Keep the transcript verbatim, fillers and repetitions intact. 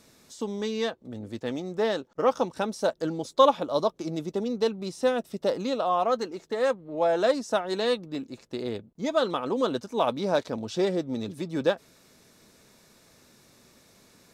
سمية من فيتامين د. رقم خمسة، المصطلح الأدق إن فيتامين د بيساعد في تقليل أعراض الاكتئاب وليس علاج للاكتئاب. يبقى المعلومة اللي تطلع بيها كمشاهد من الفيديو ده